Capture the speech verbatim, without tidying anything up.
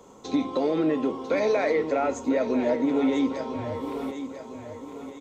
कि कौम ने जो पहला एतराज किया बुनियादी वो यही था